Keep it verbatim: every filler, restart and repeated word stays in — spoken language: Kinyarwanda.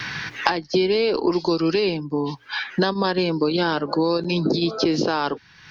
agere urwo rurembo n'amarembo yarwo n'inkike zarwo